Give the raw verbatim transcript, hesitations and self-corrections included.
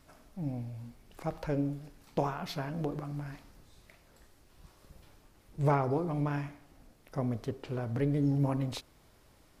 pháp thân tỏa sáng bụi băng mai, vào bụi băng mai, còn mình dịch là bringing morning.